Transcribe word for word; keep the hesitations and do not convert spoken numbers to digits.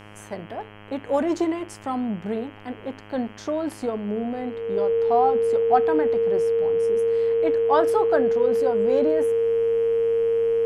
center. It originates from brain and it controls your movement, your thoughts, your automatic responses. It also controls your various